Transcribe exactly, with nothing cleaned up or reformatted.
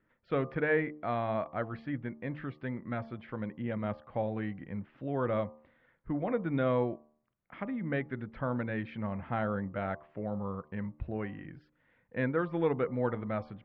So today uh, I received an interesting message from an E M S colleague in Florida who wanted to know, how do you make the determination on hiring back former employees? And there's a little bit more to the message